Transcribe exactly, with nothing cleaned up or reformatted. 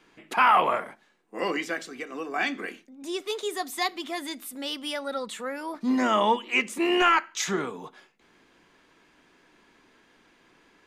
Power! Oh, he's actually getting a little angry. Do you think he's upset because it's maybe a little true? No, it's not true.